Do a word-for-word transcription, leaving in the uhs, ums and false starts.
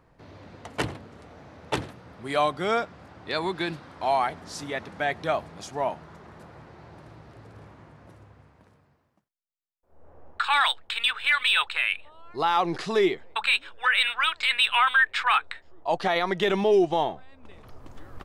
We all good? Yeah, we're good. All right, see you at the back door. Let's roll. Carl, can you hear me okay? Loud and clear. Okay, we're en route in the armored truck. Okay, I'm gonna get a move on.